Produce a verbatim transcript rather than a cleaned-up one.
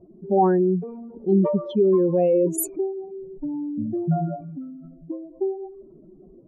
born in peculiar ways.